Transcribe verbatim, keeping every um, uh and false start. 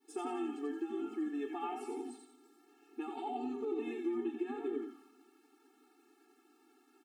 signs were done through the apostles. Now all who believed were together